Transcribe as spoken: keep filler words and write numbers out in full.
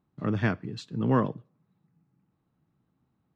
are the happiest in the world.